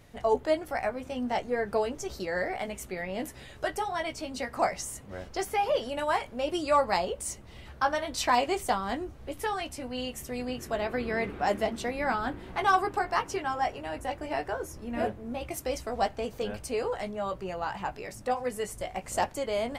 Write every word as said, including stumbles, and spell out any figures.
Open for everything that you're going to hear and experience, but don't let it change your course. Right. Just say, hey, you know what? Maybe you're right. I'm going to try this on. It's only two weeks, three weeks, whatever your adventure you're on, and I'll report back to you and I'll let you know exactly how it goes. You know, yeah. Make a space for what they think yeah. too, and you'll be a lot happier. So don't resist it. Accept it in